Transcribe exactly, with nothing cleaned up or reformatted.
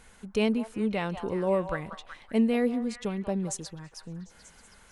Dandy flew down to a lower branch, and there he was joined by Missus Waxwing.